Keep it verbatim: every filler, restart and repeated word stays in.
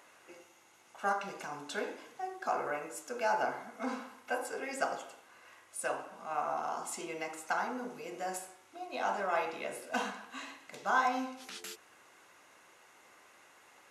crackly country and colorings together. That's the result. So uh, I'll see you next time with uh, many other ideas. Goodbye.